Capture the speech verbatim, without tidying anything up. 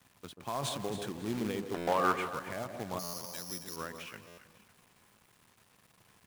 it was possible to illuminate the waters for half a mile in every direction.